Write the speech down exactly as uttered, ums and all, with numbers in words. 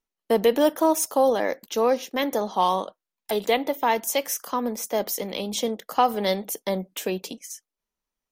The biblical scholar George Mendenhall identified six common steps in ancient covenants and treaties.